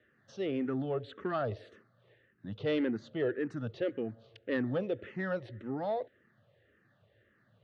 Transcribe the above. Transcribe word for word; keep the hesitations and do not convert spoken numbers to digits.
seeing the Lord's Christ. And he came in the Spirit into the temple, and when the parents brought